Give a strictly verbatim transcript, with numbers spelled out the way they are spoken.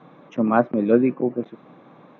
mucho más melódico que su